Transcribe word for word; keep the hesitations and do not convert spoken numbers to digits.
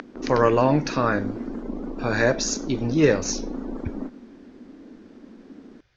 For a long time, perhaps even years.